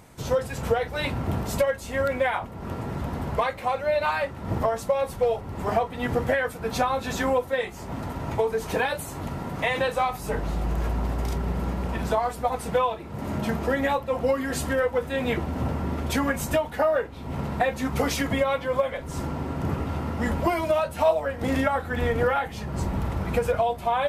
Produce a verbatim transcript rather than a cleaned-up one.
Choice this correctly starts here and now. My cadre and I are responsible for helping you prepare for the challenges you will face, both as cadets and as officers. It is our responsibility to bring out the warrior spirit within you, to instill courage, and to push you beyond your limits. We will not tolerate mediocrity in your actions, because at all times,